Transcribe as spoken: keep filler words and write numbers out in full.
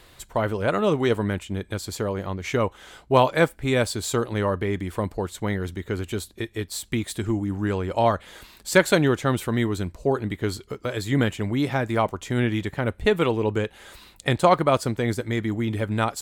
privately. I don't know that we ever mentioned it necessarily on the show. Well, F P S is certainly our baby, Front Porch Swingers, because it just it, it speaks to who we really are. Sex on Your Terms for me was important because, as you mentioned, we had the opportunity to kind of pivot a little bit and talk about some things that maybe we have not